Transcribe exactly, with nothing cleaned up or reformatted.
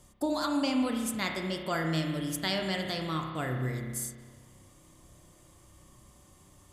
Kung ang memories natin may core memories, tayo meron tayong mga core words.